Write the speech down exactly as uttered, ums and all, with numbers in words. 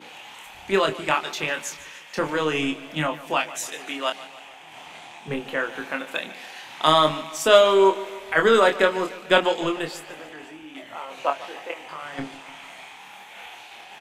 feel like he got the chance to really, you know, flex and be like main character kind of thing. Um, so I really like Gunvolt Luminous Avengers Eve, um, but at the same time,